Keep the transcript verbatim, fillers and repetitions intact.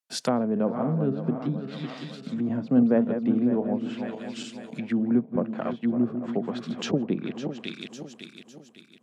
starter vi dog anderledes, fordi vi har simpelthen valgt at dele vores julepodcast, julefrokost i to dele.